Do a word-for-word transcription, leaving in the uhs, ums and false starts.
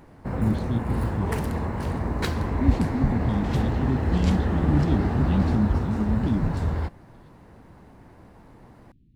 and the slope of the cliff. We support the podcast with a five-star review on iTunes or Google.